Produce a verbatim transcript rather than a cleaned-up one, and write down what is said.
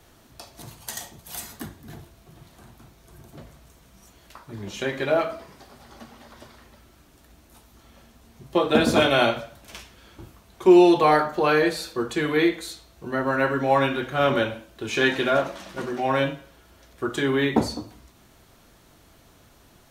You can shake it up. Put this in a cool, dark place for two weeks. Remembering every morning to come and to shake it up every morning for two weeks.